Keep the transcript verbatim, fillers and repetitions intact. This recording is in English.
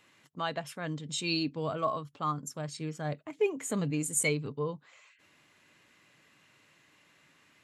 my best friend, and she bought a lot of plants where she was like, I think some of these are savable.